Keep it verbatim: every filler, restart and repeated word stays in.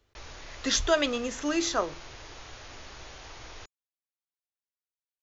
ты что меня не слышал